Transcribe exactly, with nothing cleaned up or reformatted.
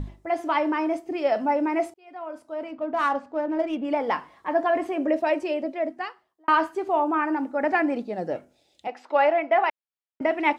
Plus Y minus three Y minus K whole square equal to R square എന്നുള്ള രീതിയിലല്ല. അതൊക്കെ അവർ simplify ചെയ്തിട്ട് എടുത്ത ലാസ്റ്റ് ഫോമാണ് നമുക്കിവിടെ തന്നിരിക്കുന്നത്. എക്സ് സ്ക്വയർ ഉണ്ട്, വൈ ഉണ്ട്, പിന്നെ